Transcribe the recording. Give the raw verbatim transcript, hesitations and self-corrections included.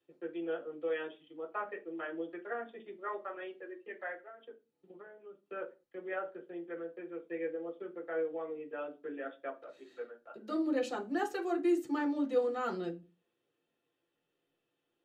să vină în doi ani și jumătate, în mai multe tranșe și vreau ca înainte de fiecare tranșă guvernul să trebuiască să implementeze o serie de măsuri pe care oamenii de altfel le așteaptă a fi implementate. Domnul Mureșan, dumneavoastră vorbiți mai mult de un an